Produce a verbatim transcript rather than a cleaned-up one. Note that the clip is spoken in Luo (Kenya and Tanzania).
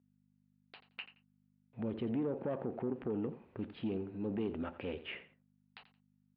Boche biro kwako kor polo to chieng' nobed makech.